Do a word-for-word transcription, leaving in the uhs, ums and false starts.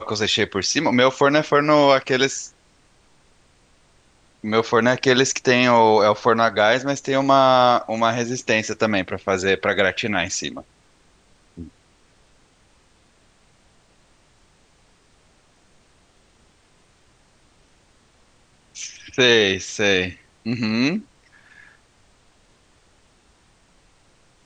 o recheio por cima. O meu forno é forno aqueles. O meu forno é aqueles que tem o, é o forno a gás, mas tem uma, uma resistência também pra fazer, pra gratinar em cima. Sei, sei. Uhum.